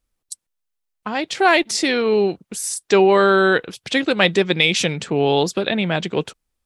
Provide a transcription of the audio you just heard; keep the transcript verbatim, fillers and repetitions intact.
I try to store particularly my divination tools, but any magical tool